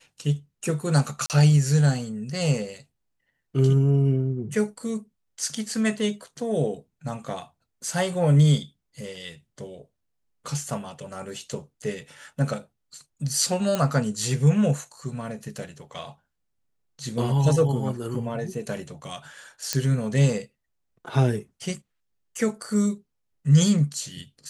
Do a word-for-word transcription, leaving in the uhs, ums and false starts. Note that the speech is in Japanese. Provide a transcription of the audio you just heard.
結局なんか買いづらいんで、うー結ん。局突き詰めていくと、なんか最後に、えーっと、カスタマーとなる人って、なんかその中に自分も含まれてたりとか、自分の家族がああ、なる含まほど。れてたりとかするので、はい。結局認知。